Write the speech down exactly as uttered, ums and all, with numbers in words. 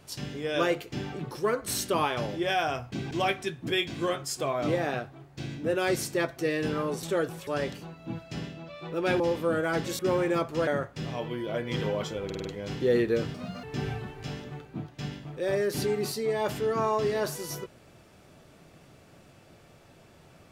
Yeah. Like, grunt style. Yeah. Liked it big grunt style. Yeah. Then I stepped in and I started, like... Then I went over and I was just growing up rare. Oh, we, I need to watch that again. Yeah, you do. Yeah, C D C after all. Yes, this is the...